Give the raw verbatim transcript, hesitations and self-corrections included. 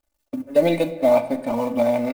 جميل جدا على فكرة برضه يعني.